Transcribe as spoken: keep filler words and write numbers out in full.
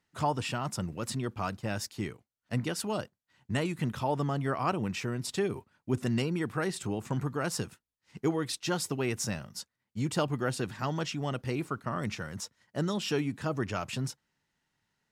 Call the shots on what's in your podcast queue. And guess what? Now you can call them on your auto insurance too with the Name Your Price tool from Progressive. It works just the way it sounds. You tell Progressive how much you want to pay for car insurance, and they'll show you coverage options.